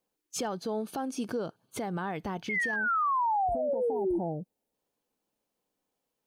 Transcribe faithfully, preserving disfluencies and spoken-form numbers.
教宗方济各在马耳大之家通过话筒